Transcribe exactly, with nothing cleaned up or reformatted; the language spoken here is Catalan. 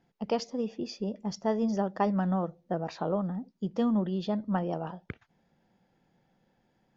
Aquest edifici està dins del Call Menor de Barcelona i té un origen medieval.